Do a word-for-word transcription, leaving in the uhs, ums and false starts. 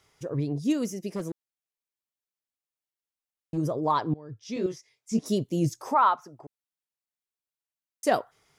are being used is because use a lot more juice to keep these crops. So